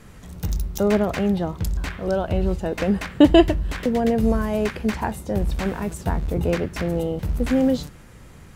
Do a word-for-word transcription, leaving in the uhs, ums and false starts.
A little angel, a little angel token. One of my contestants from X Factor gave it to me. His name is